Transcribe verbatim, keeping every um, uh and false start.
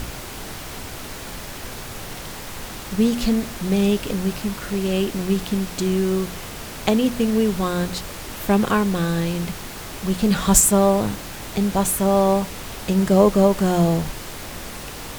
We can make and we can create and we can do anything we want from our mind. We can hustle and bustle and go, go, go.